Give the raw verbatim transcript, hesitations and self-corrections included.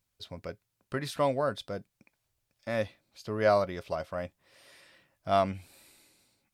this one, but pretty strong words, but eh, it's the reality of life, right? Um,